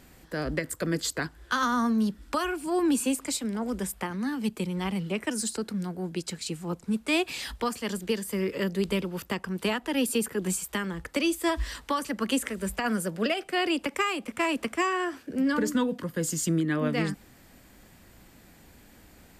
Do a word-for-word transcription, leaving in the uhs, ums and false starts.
детска мечта? Ами, първо ми се искаше много да стана ветеринарен лекар, защото много обичах животните. После, разбира се, дойде любовта към театъра и се исках да си стана актриса. После пък исках да стана зъболекар и така, и така, и така. Но... През много професии си минала. Да.